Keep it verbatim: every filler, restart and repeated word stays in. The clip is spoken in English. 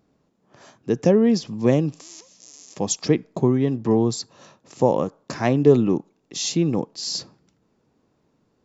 the terrorist went for straight Korean bros for a kinder look she notes